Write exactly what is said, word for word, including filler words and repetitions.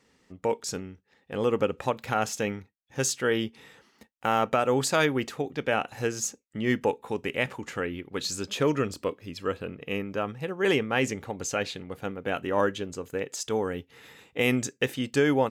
books and, and a little bit of podcasting history. Uh, but also we talked about his new book called The Apple Tree, which is a children's book he's written, and um, had a really amazing conversation with him about the origins of that story. And if you do want